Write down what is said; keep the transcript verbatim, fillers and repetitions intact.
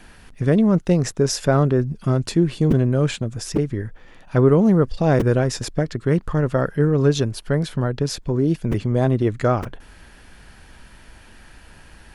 If anyone thinks this founded on too human a notion of a Savior, I would only reply that I suspect a great part of our irreligion springs from our disbelief in the humanity of God.